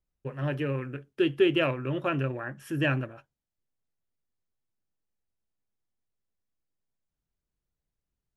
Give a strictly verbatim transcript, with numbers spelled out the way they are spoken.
我然后就轮对对调轮换着玩，是这样的吧？